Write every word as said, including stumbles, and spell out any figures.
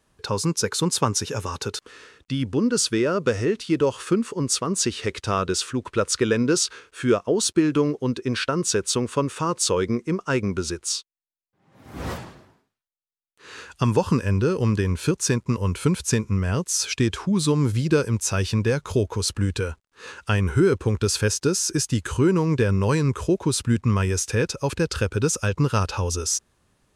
zweitausendsechsundzwanzig erwartet. Die Bundeswehr behält jedoch fünfundzwanzig Hektar des Flugplatzgeländes für Ausbildung und Instandsetzung von Fahrzeugen im Eigenbesitz. Am Wochenende um den vierzehnten und fünfzehnten März steht Husum wieder im Zeichen der Krokusblüte. Ein Höhepunkt des Festes ist die Krönung der neuen Krokusblütenmajestät auf der Treppe des Alten Rathauses.